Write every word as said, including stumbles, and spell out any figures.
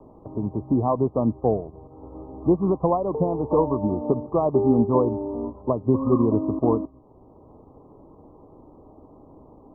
to see how this unfolds. This is a Kaleido Canvas overview. Subscribe if you enjoyed like this video to support